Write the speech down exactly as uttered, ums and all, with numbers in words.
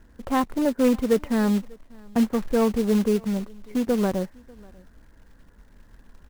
The captain agreed to the terms and fulfilled his engagement to the letter.